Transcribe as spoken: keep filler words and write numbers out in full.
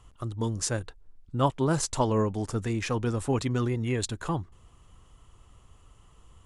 And Mung said, "Not less tolerable to thee shall be the forty million years to come."